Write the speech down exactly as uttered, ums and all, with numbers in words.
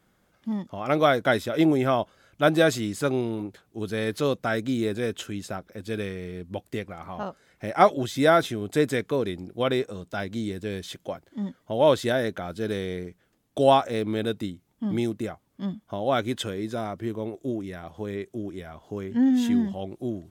嗯，好、哦，咱我来介绍，因为吼、哦，咱这是算有一个做台语的这个吹哨的这个目的啦，吼、哦。嘿，啊，有时啊，像这这个人，我咧学台语的这个习惯，嗯，吼、哦，我有时啊会甲这个歌的 melody 秒掉。嗯，好、哦，我会去找伊只，譬如讲雨夜花、雨夜花、秋风雨